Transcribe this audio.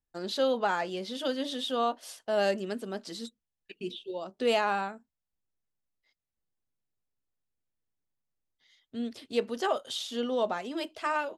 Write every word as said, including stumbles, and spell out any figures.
承受吧，也是说，就是说，呃，你们怎么只是嘴里说？对啊，嗯，也不叫失落吧，因为他